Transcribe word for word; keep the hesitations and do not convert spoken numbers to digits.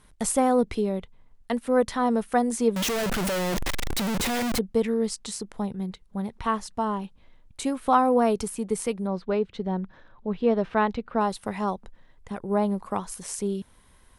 A sail appeared, and for a time a frenzy of joy prevailed, to be turned to bitterest disappointment when it passed by, too far away to see the signals waved to them or hear the frantic cries for help that rang across the sea.